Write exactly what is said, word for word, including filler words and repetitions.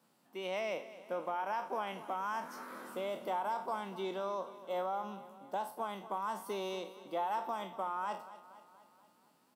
है तो बारह पॉइंट पाँच से तेरह पॉइंट ज़ीरो एवं दस पॉइंट पाँच से ग्यारह पॉइंट पाँच